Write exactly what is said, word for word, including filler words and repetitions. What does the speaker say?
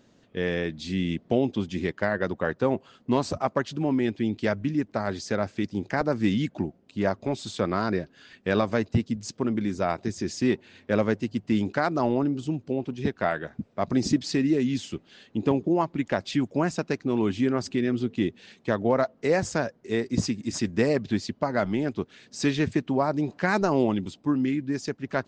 é, de pontos de recarga do cartão, nós, a partir do momento em que a bilhetagem será feita em cada veículo, que a concessionária ela vai ter que disponibilizar, a T C C, ela vai ter que ter em cada ônibus um ponto de recarga. A princípio seria isso. Então, com o aplicativo, com essa tecnologia, nós queremos o quê? Que agora essa, esse, esse débito, esse pagamento, seja efetuado em cada ônibus por meio desse aplicativo.